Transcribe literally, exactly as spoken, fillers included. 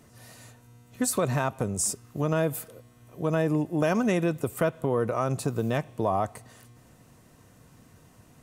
Here's what happens. When, I've, when I laminated the fretboard onto the neck block,